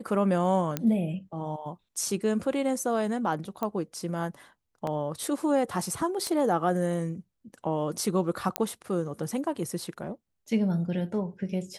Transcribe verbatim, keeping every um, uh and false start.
그러면, 네. 어, 지금 프리랜서에는 만족하고 있지만, 어, 추후에 다시 사무실에 나가는, 어, 직업을 갖고 싶은 어떤 생각이 있으실까요? 지금 안 그래도 그게